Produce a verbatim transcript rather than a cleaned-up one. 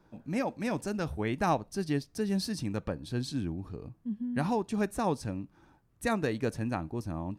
没有没有真的回到这件这件事情的本身是如何、嗯、然后就会造成这样的一个成长过程中